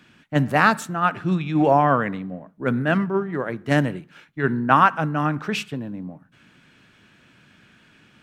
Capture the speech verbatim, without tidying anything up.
And that's not who you are anymore. Remember your identity. You're not a non-Christian anymore.